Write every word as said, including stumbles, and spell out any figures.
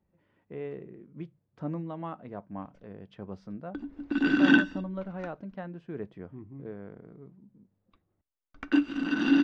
e, bir tanımlama yapma e, çabasında. Mesela tanımları hayatın kendisi üretiyor. Hı hı. E,